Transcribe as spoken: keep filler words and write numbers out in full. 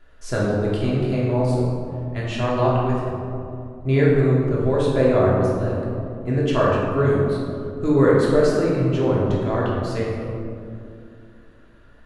Settle the king came also, and Charlot with him, near whom the horse Bayard was led, in the charge of grooms, who were expressly enjoined to guard him safely.